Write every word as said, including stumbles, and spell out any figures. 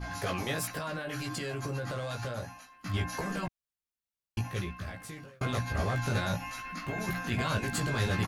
గమ్యస్థానానికి చేరుకున్న తర్వాత ఎక్కువ ఇక్కడి టాక్సీ డ్రైవర్ల ప్రవర్తన పూర్తిగా అనుచితమైనది.